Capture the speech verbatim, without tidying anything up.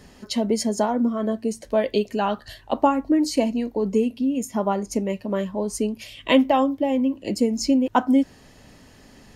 छब्बीस हजार माहाना किस्त पर एक लाख अपार्टमेंट शहरियों को देगी। इस हवाले से महकमा housing and town planning agency ने अपने